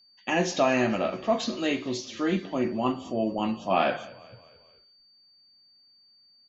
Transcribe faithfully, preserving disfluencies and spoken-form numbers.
and its diameter approximately equals three point one four one five.